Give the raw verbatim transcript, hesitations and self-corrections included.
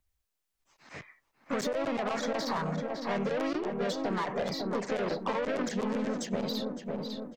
Poseu-hi llavors la sang, ratlleu-hi les tomates i feu-ho coure uns vint minuts més.